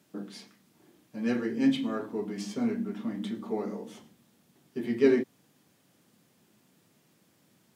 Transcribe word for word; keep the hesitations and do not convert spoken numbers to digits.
marks, and every inch mark will be centered between two coils. If you get a